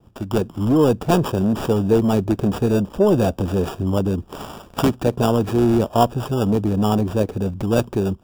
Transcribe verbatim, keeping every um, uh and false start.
to get your attention, so they might be considered for that position, whether Chief Technology Officer or maybe a non-executive director.